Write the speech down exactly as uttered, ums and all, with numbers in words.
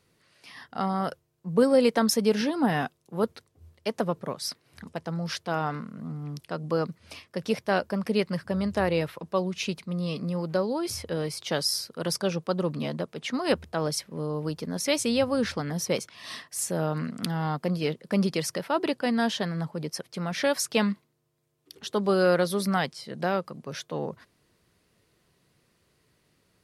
Было ли там содержимое? Вот это вопрос. Потому что как бы каких-то конкретных комментариев получить мне не удалось. Сейчас расскажу подробнее, да, почему я пыталась выйти на связь. И я вышла на связь с кондитерской фабрикой нашей, она находится в Тимошевске, чтобы разузнать, да, как бы, что...